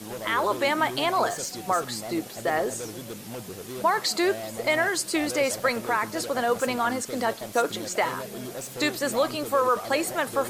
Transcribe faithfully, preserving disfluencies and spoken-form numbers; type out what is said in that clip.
Alabama analyst, Mark Stoops says. Mark Stoops enters Tuesday's spring practice with an opening on his Kentucky coaching staff. Stoops is looking for a replacement for